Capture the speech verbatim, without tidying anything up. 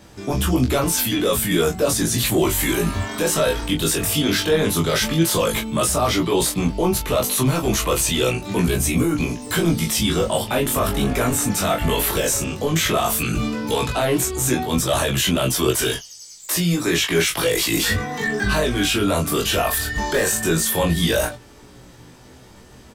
und tun ganz viel dafür, dass sie sich wohlfühlen. Deshalb gibt es in vielen Stellen sogar Spielzeug, Massagebürsten und Platz zum Herumspazieren. Und wenn sie mögen, können die Tiere auch einfach den ganzen Tag nur fressen und schlafen. Und eins sind unsere heimischen Landwirte: tierisch gesprächig. Heimische Landwirtschaft. Bestes von hier.